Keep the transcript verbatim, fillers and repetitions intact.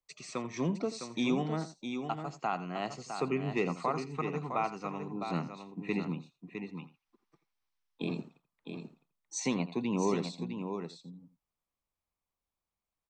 que são juntas e uma, e uma afastada, né? Essas sobreviveram, fora as que foram derrubadas ao longo dos anos, infelizmente. infelizmente. E, e, sim, é tudo em ouro, sim, é tudo em ouro, assim.